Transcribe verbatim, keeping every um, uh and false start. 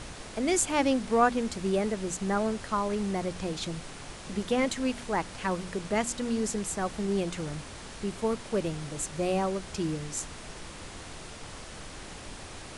And this having brought him to the end of his melancholy meditation, he began to reflect how he could best amuse himself in the interim before quitting this vale of tears.